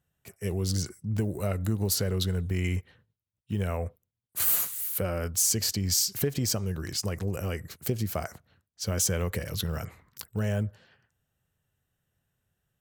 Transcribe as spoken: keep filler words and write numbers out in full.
it was the uh, Google said it was going to be, you know, f- uh, sixties, fifty something degrees, like, like fifty-five. So I said, okay, I was going to run, ran.